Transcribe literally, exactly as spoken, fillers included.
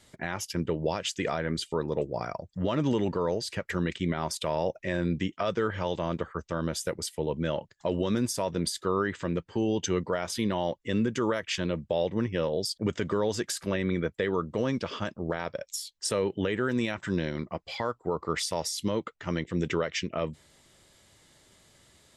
asked him to watch the items for a little while. One of the little girls kept her Mickey Mouse doll, and the other held on to her thermos that was full of milk. A woman saw them scurry from the pool to a grassy knoll in the direction of Baldwin Hills, with the girls exclaiming that they were going to hunt rabbits. So later in the afternoon, a park worker saw smoke coming from the direction of